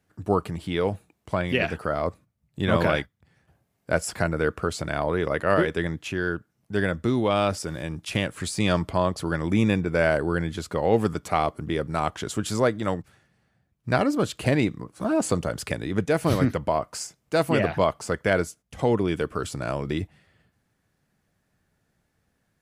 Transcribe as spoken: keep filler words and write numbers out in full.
working heel, playing yeah. into the crowd. You know, okay. like that's kind of their personality. Like, all right, they're going to cheer, they're going to boo us and, and chant for C M Punk. So we're going to lean into that. We're going to just go over the top and be obnoxious, which is like, you know, not as much Kenny, well, sometimes Kenny, but definitely like the Bucks. Definitely yeah. the Bucks. Like that is totally their personality.